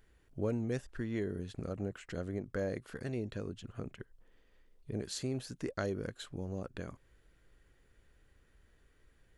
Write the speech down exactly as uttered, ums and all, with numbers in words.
One myth per year is not an extravagant bag for any intelligent hunter, and it seems that the ibex will not doubt.